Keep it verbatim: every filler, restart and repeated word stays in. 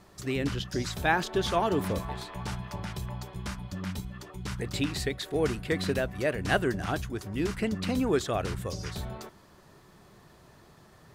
The industry's fastest autofocus. The T six forty kicks it up yet another notch with new continuous autofocus.